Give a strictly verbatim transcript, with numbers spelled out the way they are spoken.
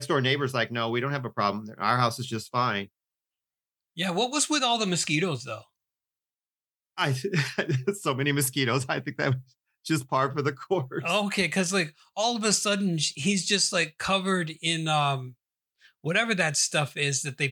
door neighbor's like, no, we don't have a problem. Our house is just fine. Yeah. What was with all the mosquitoes though? I so many mosquitoes. I think that was just par for the course. Okay. Cause like all of a sudden he's just like covered in, um, whatever that stuff is that they